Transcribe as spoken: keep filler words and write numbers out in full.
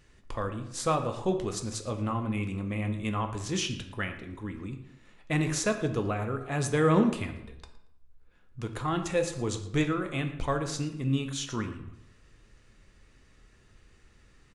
Party saw the hopelessness of nominating a man in opposition to Grant and Greeley and accepted the latter as their own candidate. The contest was bitter and partisan in the extreme.